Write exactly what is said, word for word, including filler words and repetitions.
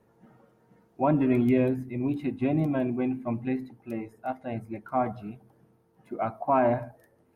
Wandering years in which a journeyman went from place to place after his lethargy to acquire